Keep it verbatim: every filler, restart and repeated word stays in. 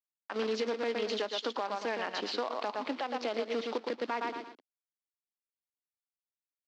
আমি নিজের ব্যাপারে নিজে যথেষ্ট কনসার্ন আছি, সো তখন কিন্তু আমি চাইলে চুজ করতে পারি।